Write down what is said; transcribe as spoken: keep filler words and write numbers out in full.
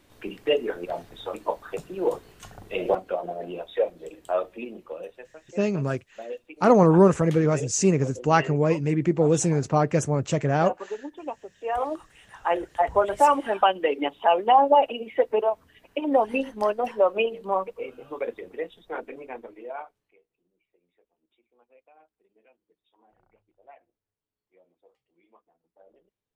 criterios, digamos, que son objetivos en cuanto a la validación del estado clínico de ese paciente. Thing, I'm like, I don't want to ruin it for anybody who hasn't seen it because it's black and white. And maybe people listening to this podcast want to check it out. Porque muchos lo asociaban, al, al, cuando estábamos en pandemia, se hablaba y dice, pero es lo mismo, no es lo mismo. Es muy parecido. Eso es una técnica en realidad que se inició hace muchísimas décadas. Primero, que se llama el hospitalario. Digamos, nosotros tuvimos lamentablemente